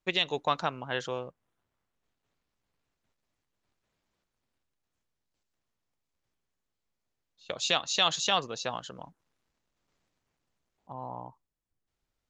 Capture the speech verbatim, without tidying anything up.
推荐给我观看吗？还是说小巷巷是巷子的巷是吗？哦，